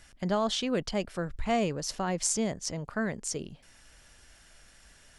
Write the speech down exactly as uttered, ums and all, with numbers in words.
and all she would take for pay was five cents in currency.